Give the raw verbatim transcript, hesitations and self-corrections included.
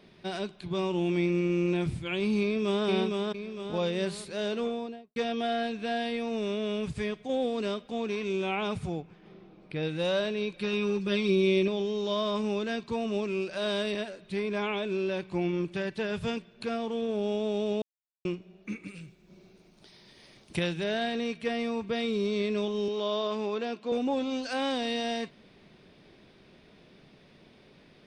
أكبر من نفعهما ويسألونك ماذا ينفقون قل العفو كذلك يبين الله لكم الآيات لعلكم تتفكرون كذلك يبين الله لكم الآيات